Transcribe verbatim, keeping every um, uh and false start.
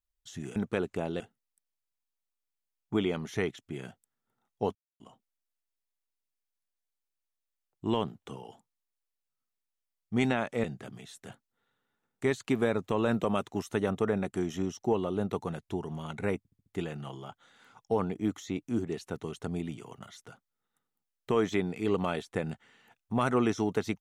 Syön pelkäälle. William Shakespeare. Otlo. Lontoo. Minä entämistä. Keskiverto lentomatkustajan todennäköisyys kuolla lentokoneturmaan reittilennolla on yksi yhdestatoista miljoonasta. Toisin ilmaisten, mahdollisuutesi